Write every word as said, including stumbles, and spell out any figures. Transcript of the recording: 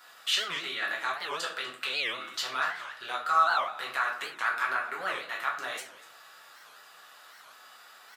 เชื่อมีนะครับที่ว่าจะเป็นเกมใช่ไหมแล้วก็เป็นการติดการพนันด้วยนะครับใน